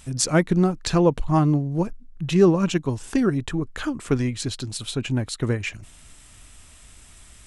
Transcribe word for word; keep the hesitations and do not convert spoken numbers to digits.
I could not tell upon what geological theory to account for the existence of such an excavation.